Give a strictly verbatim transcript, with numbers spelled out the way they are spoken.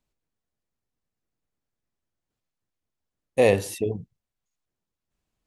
É, se eu,